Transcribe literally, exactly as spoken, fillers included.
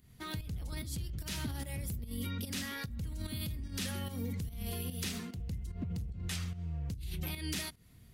When she caught her sneaking out the window, babe. And uh,